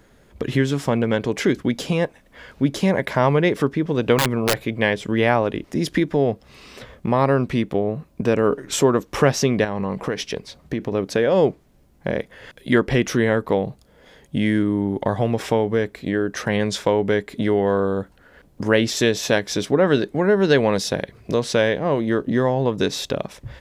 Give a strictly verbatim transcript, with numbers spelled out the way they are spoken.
But here's a fundamental truth. We can't we can't accommodate for people that don't even recognize reality. These people, modern people that are sort of pressing down on Christians, people that would say, oh, hey, you're patriarchal, you are homophobic, you're transphobic, you're racist, sexist, whatever they, whatever they want to say. They'll say, oh, you're you're all of this stuff.